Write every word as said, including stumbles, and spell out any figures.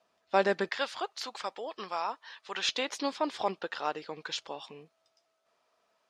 Weil der Begriff Rückzug verboten war, wurde stets nur von Frontbegradigung gesprochen.